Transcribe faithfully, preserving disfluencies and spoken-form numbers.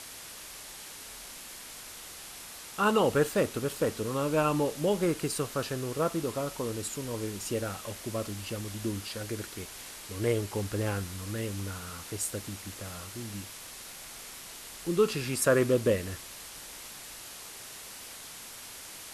Ah no, perfetto, perfetto, non avevamo... Mo che, che sto facendo un rapido calcolo, nessuno ave- si era occupato, diciamo, di dolce, anche perché non è un compleanno, non è una festa tipica, quindi un dolce ci sarebbe bene.